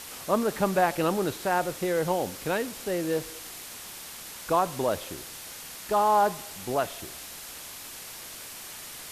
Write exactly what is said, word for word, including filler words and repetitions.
I'm going to come back and I'm going to Sabbath here at home. Can I just say this? God bless you. God bless you.